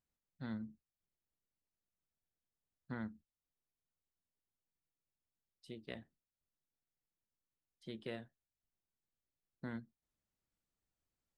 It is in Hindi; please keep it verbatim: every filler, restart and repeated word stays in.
हम्म। हम्म। ठीक है। ठीक है। हम्म।